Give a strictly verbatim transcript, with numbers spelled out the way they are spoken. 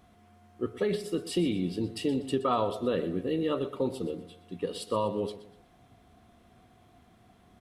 Replace the T's in Tim Tebow's name with any other consonant to get Star Wars.